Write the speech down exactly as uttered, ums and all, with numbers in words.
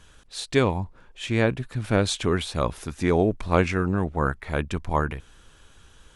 Still, she had to confess to herself that the old pleasure in her work had departed.